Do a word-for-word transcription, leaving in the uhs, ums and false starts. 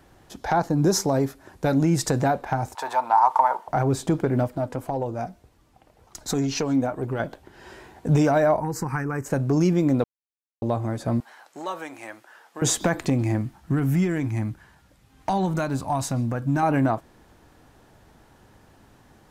path in this life that leads to that path to Jannah. How come I, I was stupid enough not to follow that? So he's showing that regret. The ayah also highlights that believing in the Prophet, loving him, respecting him, revering him, all of that is awesome, but not enough.